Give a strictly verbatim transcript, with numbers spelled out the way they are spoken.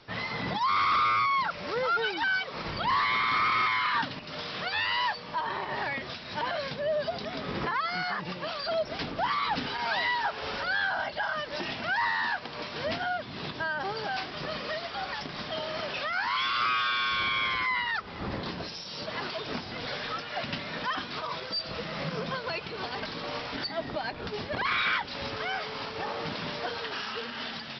Fuck.